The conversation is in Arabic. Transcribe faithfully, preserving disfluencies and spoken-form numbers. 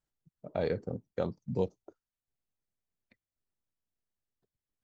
ايوه تمام، يلا دور.